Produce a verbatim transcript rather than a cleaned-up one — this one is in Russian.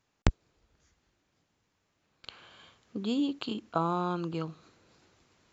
дикий ангел